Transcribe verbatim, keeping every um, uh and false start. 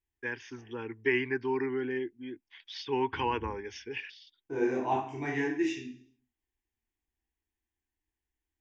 Dersizler. Beyne doğru böyle bir soğuk hava dalgası. Ee, aklıma geldi şimdi.